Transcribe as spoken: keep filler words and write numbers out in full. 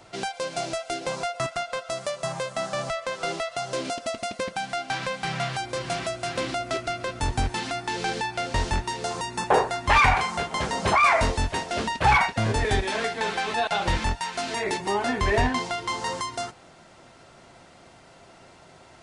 Hey, come on in, man.